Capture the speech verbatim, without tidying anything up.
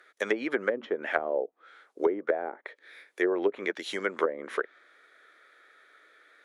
And they even mention how way back they were looking at the human brain for